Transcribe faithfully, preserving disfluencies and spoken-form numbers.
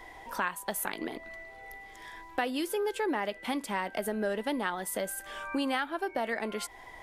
class assignment. By using the dramatic pentad as a mode of analysis, we now have a better understanding